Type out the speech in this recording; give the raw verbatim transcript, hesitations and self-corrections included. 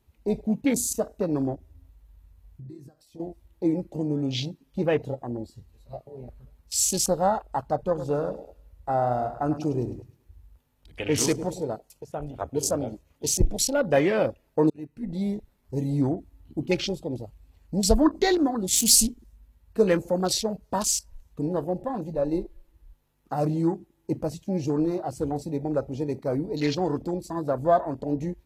écoutez certainement des actions et une chronologie qui va être annoncée. Ce sera à quatorze heures à Anchoré. Et c'est pour cela, le samedi. Le samedi. Et c'est pour cela d'ailleurs, on aurait pu dire Rio ou quelque chose comme ça. Nous avons tellement de soucis que l'information passe que nous n'avons pas envie d'aller à Rio et passer une journée à se lancer des bombes, à toucher des cailloux et les gens retournent sans avoir entendu